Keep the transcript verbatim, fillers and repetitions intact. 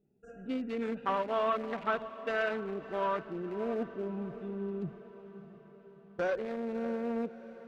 المسجد الحرام حتى يقاتلوكم فيه فإن